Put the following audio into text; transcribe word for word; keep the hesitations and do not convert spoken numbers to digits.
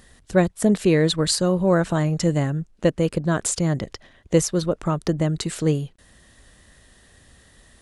Threats and fears were so horrifying to them that they could not stand it. This was what prompted them to flee.